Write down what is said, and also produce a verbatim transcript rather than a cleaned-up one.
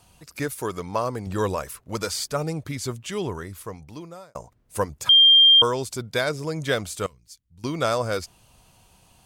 Gift for the mom in your life with a stunning piece of jewelry from Blue Nile. From tiny pearls to dazzling gemstones, Blue Nile has